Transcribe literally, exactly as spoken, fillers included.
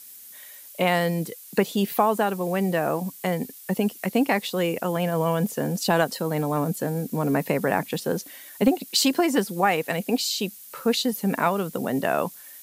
And, but he falls out of a window. And I think, I think actually Elena Lowenson, shout out to Elena Lowenson, one of my favorite actresses. I think she plays his wife, and I think she pushes him out of the window